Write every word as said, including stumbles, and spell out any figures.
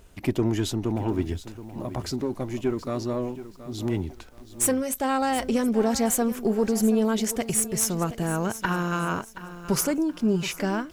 díky tomu, že jsem to mohl vidět. A pak jsem to okamžitě dokázal změnit. Se jmenuje stále Jan Budař, já jsem v úvodu zmínila, že jste i spisovatel a poslední knížka